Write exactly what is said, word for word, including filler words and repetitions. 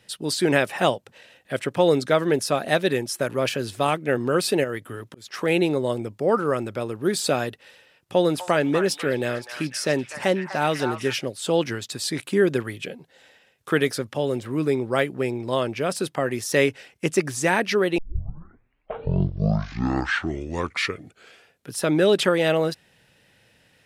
will soon have help after Poland's government saw evidence that Russia's Wagner mercenary group was training along the border on the Belarus side. Poland's prime minister announced he'd send ten thousand additional soldiers to secure the region. Critics of Poland's ruling right-wing Law and Justice Party say it's exaggerating the election. But some military analysts